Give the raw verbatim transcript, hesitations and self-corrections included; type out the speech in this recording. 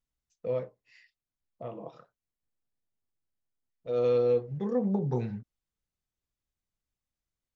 Ouais. Alors, euh, broum, boum, boum.